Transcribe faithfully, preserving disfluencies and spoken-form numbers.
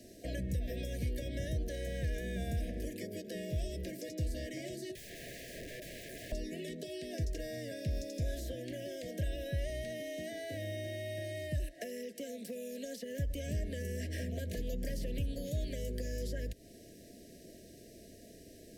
Conéctame mágicamente, porque P T O perfecto sería si la luna y todas las estrellas sonan otra vez. El tiempo no se detiene, no tengo presión ninguna que se